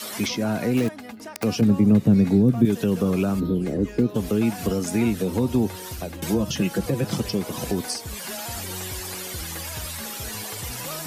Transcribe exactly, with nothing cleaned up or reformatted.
תשעה אלה, שלוש המדינות הנגועות ביותר בעולם הן ארצות הברית, ברזיל והודו. הדיווח של כתבת חדשות החוץ.